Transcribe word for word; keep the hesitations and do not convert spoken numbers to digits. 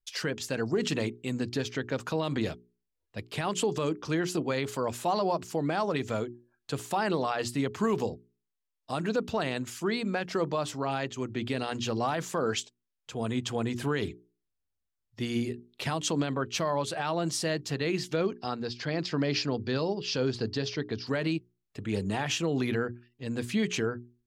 trips that originate in the District of Columbia. The council vote clears the way for a follow-up formality vote to finalize the approval. Under the plan, free Metrobus rides would begin on July first, twenty twenty-three. The council member Charles Allen said today's vote on this transformational bill shows the district is ready to be a national leader in the future